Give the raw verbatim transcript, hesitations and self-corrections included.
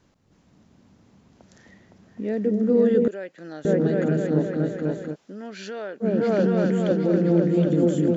Я люблю играть в наш Microsoft. Ну жаль, жаль, с тобой не увидимся.